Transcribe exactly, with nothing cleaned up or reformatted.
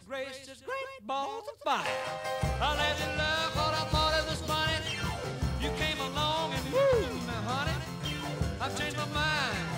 Raced his great balls of fire. I let you love what I thought it was funny. You came along and woo, now honey, I've changed my mind.